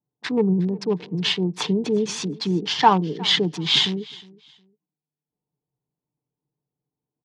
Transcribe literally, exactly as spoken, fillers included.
著名的作品是情景喜剧《少女设计师》。